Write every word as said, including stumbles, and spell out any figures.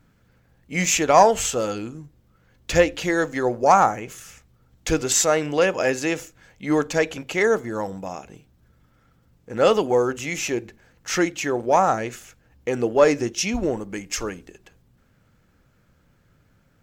you should also take care of your wife to the same level as if you were taking care of your own body. In other words, you should treat your wife in the way that you want to be treated.